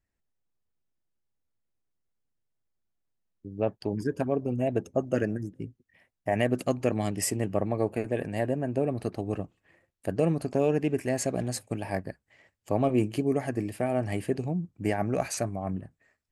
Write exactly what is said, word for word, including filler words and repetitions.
بالظبط، وميزتها برضو ان هي بتقدر الناس دي. يعني هي بتقدر مهندسين البرمجه وكده، لان هي دايما دوله متطوره. فالدوله المتطوره دي بتلاقيها سابقه الناس في كل حاجه. فهما بيجيبوا الواحد اللي فعلا هيفيدهم، بيعاملوه احسن معامله.